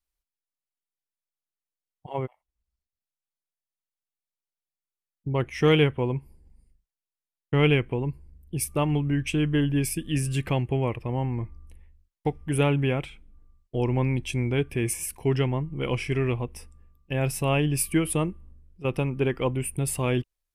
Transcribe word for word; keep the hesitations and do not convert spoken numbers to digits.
Abi bak şöyle yapalım. Şöyle yapalım. İstanbul Büyükşehir Belediyesi İzci kampı var, tamam mı? Çok güzel bir yer. Ormanın içinde tesis kocaman ve aşırı rahat. Eğer sahil istiyorsan zaten direkt adı üstüne sahil.